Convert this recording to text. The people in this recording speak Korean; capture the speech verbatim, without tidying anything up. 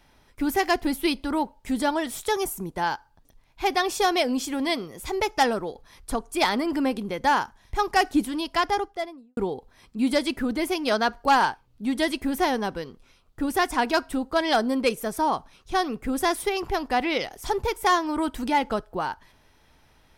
교사가 될 수 있도록 규정을 수정했습니다. 해당 시험의 응시료는 삼백 달러로 적지 않은 금액인데다 평가 기준이 까다롭다는 이유로 뉴저지 교대생 연합과 뉴저지 교사연합은 교사 자격 조건을 얻는 데 있어서 현 교사 수행 평가를 선택사항으로 두게 할 것과